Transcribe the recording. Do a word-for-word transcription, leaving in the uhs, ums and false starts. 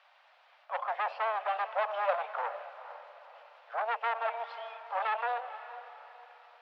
pour que je songe dans les premiers haricots. Je vous ai fait un maille ici pour les mains.